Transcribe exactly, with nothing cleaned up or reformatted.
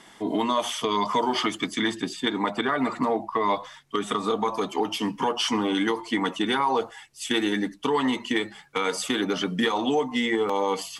У нас хорошие специалисты в сфере материальных наук, то есть разрабатывать очень прочные, легкие материалы в сфере электроники, в сфере даже биологии, в